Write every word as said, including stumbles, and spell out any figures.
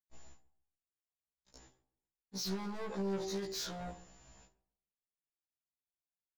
Звонок мертвецу.